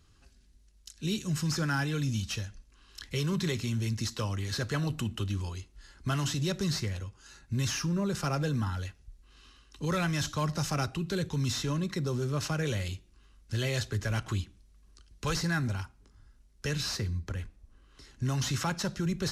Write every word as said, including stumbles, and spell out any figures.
Lì un funzionario gli dice: «È inutile che inventi storie, sappiamo tutto di voi, ma non si dia pensiero, nessuno le farà del male. Ora la mia scorta farà tutte le commissioni che doveva fare lei, e lei aspetterà qui. Poi se ne andrà, per sempre. Non si faccia più ripescare